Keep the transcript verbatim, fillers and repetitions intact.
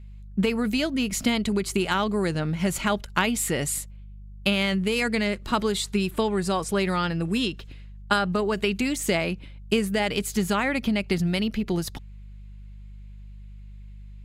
They revealed the extent to which the algorithm has helped ISIS, and they are going to publish the full results later on in the week. Uh, but what they do say is that its desire to connect as many people as possible